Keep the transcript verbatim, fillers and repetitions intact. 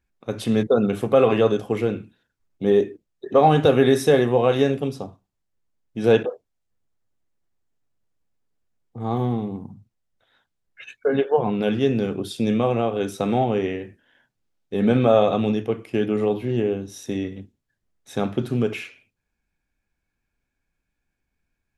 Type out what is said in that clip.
Ah, tu m'étonnes, mais faut pas le regarder trop jeune. Mais tes parents, ils t'avaient laissé aller voir Alien comme ça. Ils avaient pas. Ah. Je suis allé voir un Alien au cinéma là récemment et, et même à, à mon époque d'aujourd'hui, euh, c'est c'est un peu too much.